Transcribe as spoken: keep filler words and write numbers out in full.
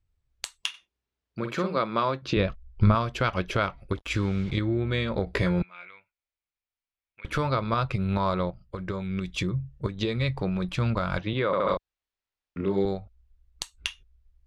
Mucungwa ma ochiek ma ochwak ochwak ochung' i ume okemo malo. Mucungwa ma king'olo odong' nuchu ojenge kuom mucungwa ariyo. Luo.